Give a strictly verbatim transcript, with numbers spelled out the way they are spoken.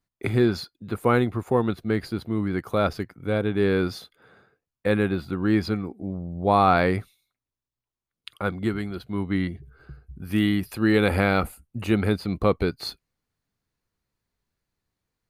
his defining performance makes this movie the classic that it is, and it is the reason why I'm giving this movie the three and a half Jim Henson puppets